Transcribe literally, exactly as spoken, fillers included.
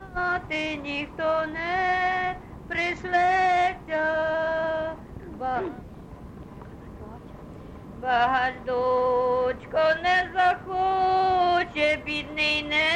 А ти ніхто не пришлеться, багач, дочко, не захоче, бідний не